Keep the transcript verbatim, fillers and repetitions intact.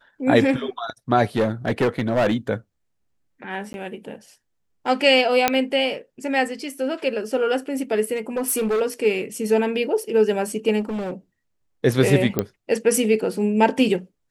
Hay plumas, magia, hay creo que una varita. Ah, sí, varitas. Aunque obviamente se me hace chistoso que lo- solo las principales tienen como símbolos que sí son ambiguos y los demás sí tienen como eh, Específicos. específicos, un martillo.